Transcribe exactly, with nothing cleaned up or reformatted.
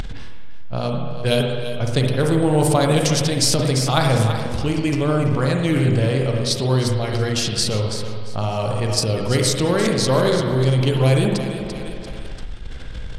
um, that I think everyone will find interesting. Something I have completely learned brand new today of the story of migration. So uh, it's a great story. Sorry, we're going to get right into it.